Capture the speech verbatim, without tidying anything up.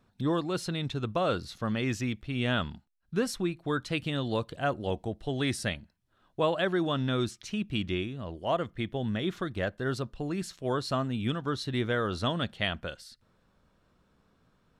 You're listening to The Buzz from A Z P M. This week we're taking a look at local policing. While everyone knows T P D, a lot of people may forget there's a police force on the University of Arizona campus.